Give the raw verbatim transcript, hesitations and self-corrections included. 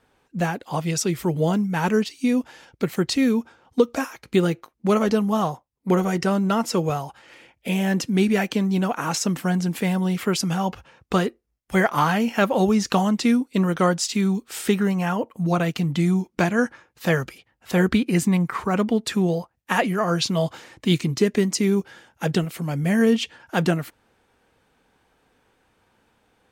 that obviously for one, matter to you, but for two, look back, be like, what have I done well? What have I done not so well? And maybe I can, you know, ask some friends and family for some help. But where I have always gone to in regards to figuring out what I can do better, therapy. Therapy is an incredible tool at your arsenal that you can dip into. I've done it for my marriage. I've done it for